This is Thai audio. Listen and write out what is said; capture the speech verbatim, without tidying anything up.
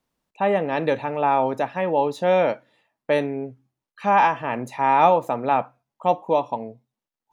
ถ้าอย่างงั้นเดี๋ยวทางเราจะให้ voucher เป็นค่าอาหารเช้าสำหรับครอบครัวของ